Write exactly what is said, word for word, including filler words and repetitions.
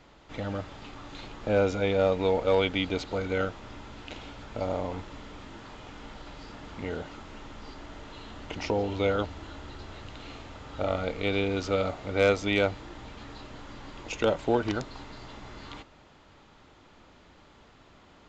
camera. It has a uh, little L E D display there. Um, your controls there. Uh, it is. Uh, it has the uh, strap for it here.